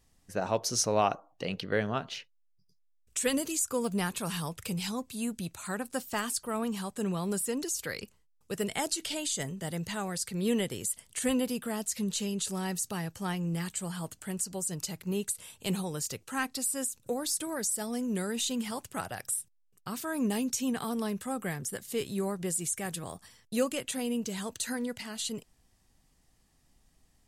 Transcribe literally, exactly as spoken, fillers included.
That helps us a lot. Thank you very much. Trinity School of Natural Health can help you be part of the fast-growing health and wellness industry. With an education that empowers communities, Trinity grads can change lives by applying natural health principles and techniques in holistic practices or stores selling nourishing health products. Offering nineteen online programs that fit your busy schedule, you'll get training to help turn your passion